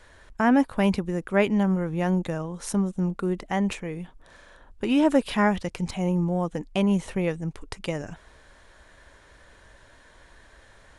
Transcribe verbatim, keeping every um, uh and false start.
I am acquainted with a great number of young girls, some of them good and true, but you have a character containing more than any three of them put together.